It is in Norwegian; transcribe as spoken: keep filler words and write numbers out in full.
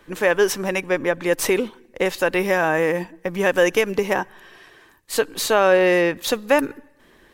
for jeg ved simpelthen ikke, hvem jeg bliver til, efter det her, øh, at vi har været igennem det her. Så, så, øh, så hvem,